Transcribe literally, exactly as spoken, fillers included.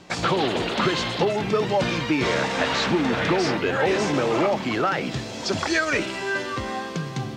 Cold, crisp Old Milwaukee beer and smooth golden Old Milwaukee Light. It's a beauty.